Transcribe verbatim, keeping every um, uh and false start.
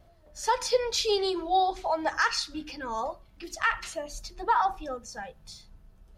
Sutton Cheney Wharf on the Ashby Canal gives access to the battlefield site.